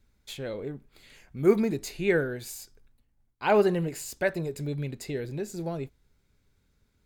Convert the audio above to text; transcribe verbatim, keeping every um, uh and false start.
show. It moved me to tears. I wasn't even expecting it to move me to tears, and this is one of the